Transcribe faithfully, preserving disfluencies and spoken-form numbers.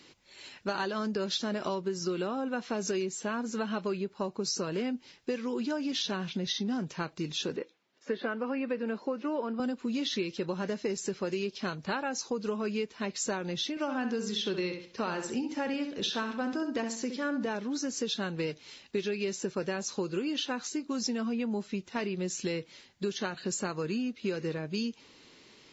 و الان داشتن آب زلال و فضای سبز و هوای پاک و سالم به رویای شهرنشینان تبدیل شده. سه‌شنبه‌های بدون خودرو عنوان پویشیه که با هدف استفاده کمتر از خودروهای تک سرنشین راه اندازی شده تا از این طریق شهروندان دست کم در روز سه‌شنبه به جای استفاده از خودروی شخصی گزینه‌های مفیدتری مثل دوچرخه سواری، پیاده روی